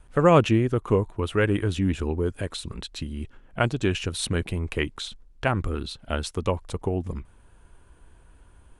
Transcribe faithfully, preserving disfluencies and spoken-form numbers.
Faraji, the cook, was ready as usual with excellent tea and a dish of smoking cakes, dampers, as the doctor called them.